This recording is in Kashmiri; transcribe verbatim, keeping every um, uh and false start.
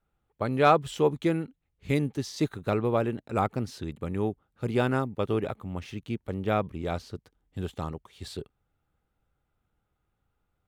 پنجاب صوٗبہٕ کٮ۪ن ہیٚنٛدۍ تہٕ سِکھ غلبہٕ والٮ۪ن علاقن سۭتۍ بنٛیوو ہریانہ بطور اکھ مشرقی پنجاب ریاست ہندوستانُک حصہٕ۔